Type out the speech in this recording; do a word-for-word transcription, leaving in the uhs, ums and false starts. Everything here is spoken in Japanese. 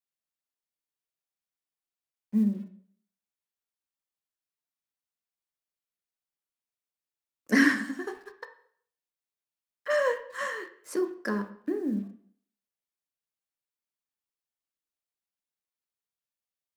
うん。そっか、うん。